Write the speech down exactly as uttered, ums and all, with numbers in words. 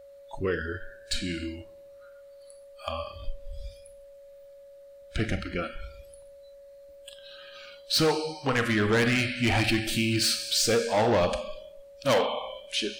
where to uh, pick up a gun. So whenever you're ready, you have your keys set all up. Oh, shit.